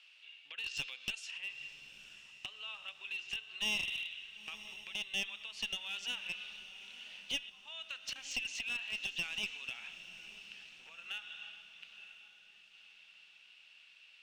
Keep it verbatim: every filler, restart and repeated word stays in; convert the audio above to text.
बड़े ज़बरदस्त है। अल्लाह रब्बुल इज़्ज़त ने आपको बड़ी नेमतों से नवाजा है। ये बहुत अच्छा सिलसिला है जो जारी हो रहा है, वरना